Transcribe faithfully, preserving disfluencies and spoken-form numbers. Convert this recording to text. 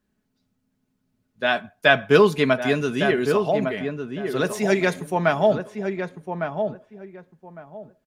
That that Bills game at that, the end of the year is a home game. At the end of the year. So let's see how you guys perform at home. Let's see how you guys perform at home. Let's see how you guys perform at home.